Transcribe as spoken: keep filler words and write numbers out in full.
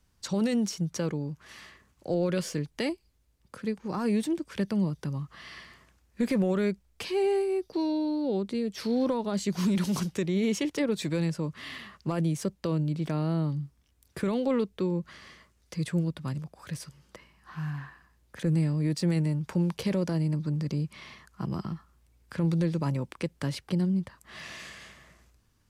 저는 진짜로 어렸을 때 그리고 아 요즘도 그랬던 것 같다. 막 이렇게 뭐를 캐고 어디 주우러 가시고 이런 것들이 실제로 주변에서 많이 있었던 일이라 그런 걸로 또 되게 좋은 것도 많이 먹고 그랬었는데 아 그러네요. 요즘에는 봄 캐러 다니는 분들이 아마 그런 분들도 많이 없겠다 싶긴 합니다.